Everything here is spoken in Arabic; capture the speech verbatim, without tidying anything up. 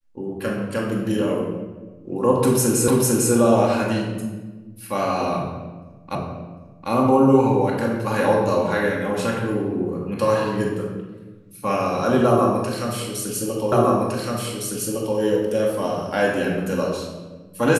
وكان كلب كبير قوي، وربطه بسلسلة بسلسلة حديد. ف انا بقول له هو كلب هيعض او حاجه، يعني هو شكله متوحش جدا. فقال لي لا لا ما تخافش، والسلسله قويه، لا لا ما تخافش والسلسله قويه وبتاع، فعادي يعني ما تقلقش. فلسه